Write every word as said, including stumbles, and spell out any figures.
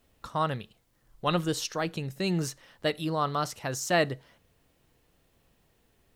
economy. One of the striking things that Elon Musk has said